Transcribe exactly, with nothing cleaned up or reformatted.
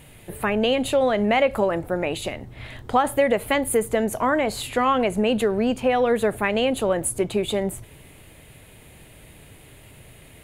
financial and medical information. Plus, their defense systems aren't as strong as major retailers or financial institutions.